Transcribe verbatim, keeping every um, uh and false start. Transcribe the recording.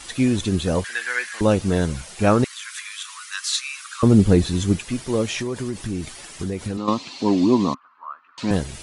excused himself in a very polite manner, drowning his refusal in that sea of commonplaces which people are sure to repeat when they cannot or will not oblige a friend.